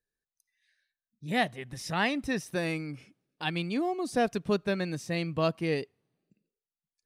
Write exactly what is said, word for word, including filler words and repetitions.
Yeah, dude, the scientist thing, I mean, you almost have to put them in the same bucket